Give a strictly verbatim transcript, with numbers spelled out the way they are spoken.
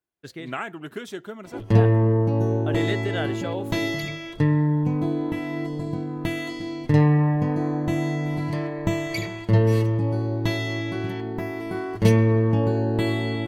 Det skete. Nej, du bliver kødsig at køre med dig selv. Ja. Og det er lidt det, der er det sjove, fordi...